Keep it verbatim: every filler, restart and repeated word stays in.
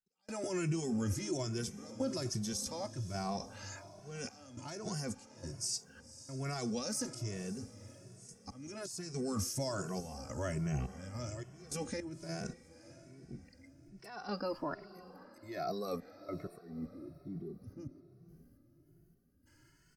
I don't want to do a review on this, but I would like to just talk about when um, I don't have kids. And when I was a kid, I'm going to say the word fart a lot right now. Are you guys okay with that? I'll go for it. Yeah, I love it. I prefer you do. You do.